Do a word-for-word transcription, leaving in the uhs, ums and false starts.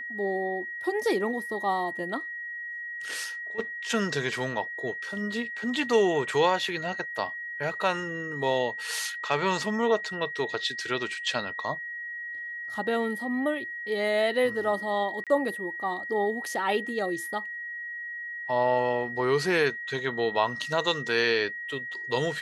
뭐 편지 이런 거 써가 되나? 꽃은 되게 좋은 것 같고, 편지? 편지도 좋아하시긴 하겠다. 약간 뭐, 가벼운 선물 같은 것도 같이 드려도 좋지 않을까? 가벼운 선물? 예를 음. 들어서 어떤 게 좋을까? 너 혹시 아이디어 있어? 어, 뭐 요새 되게 뭐 많긴 하던데, 또 너무